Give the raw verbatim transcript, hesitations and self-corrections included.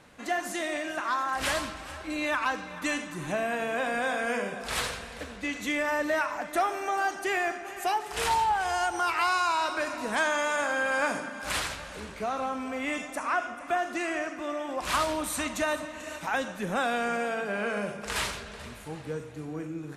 جز العالم يعددها الدجيل اعتمرت بفضل معابدها الكرم يتعبد بروحه وسجد عدها الفقد والغ